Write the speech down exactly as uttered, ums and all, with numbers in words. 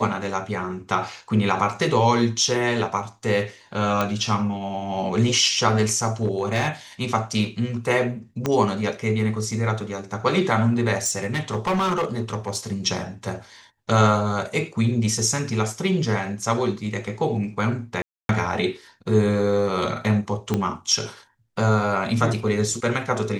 della pianta, quindi la parte dolce, la parte eh, diciamo liscia del sapore. Infatti un tè buono di- che viene considerato di alta qualità non deve essere né troppo amaro né troppo astringente. Eh, e quindi se senti l'astringenza vuol dire che comunque è un tè magari eh, è un po' too much. Eh, infatti quelli del supermercato te li